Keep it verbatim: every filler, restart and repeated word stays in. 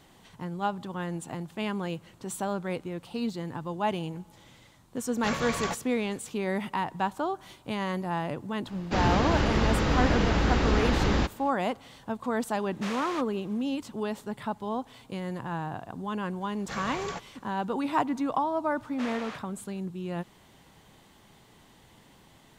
and loved ones and family to celebrate the occasion of a wedding. This was my first experience here at Bethel, and uh, it went well, and as part of the preparation for it, of course, I would normally meet with the couple in uh, one-on-one time, uh, but we had to do all of our premarital counseling via